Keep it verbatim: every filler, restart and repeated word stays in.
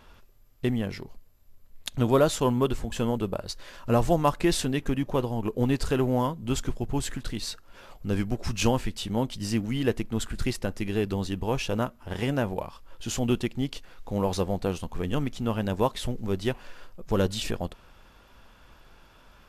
est mis à jour. Donc voilà sur le mode de fonctionnement de base. Alors vous remarquez, ce n'est que du quadrangle. On est très loin de ce que propose Sculptris. On a vu beaucoup de gens effectivement qui disaient oui, la techno Sculptris est intégrée dans ZBrush, ça n'a rien à voir. Ce sont deux techniques qui ont leurs avantages et inconvénients, mais qui n'ont rien à voir, qui sont, on va dire, voilà, différentes.